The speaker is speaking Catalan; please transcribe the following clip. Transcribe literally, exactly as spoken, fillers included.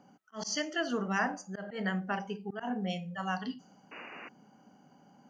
Els centres urbans depenen particularment de l'agricultura.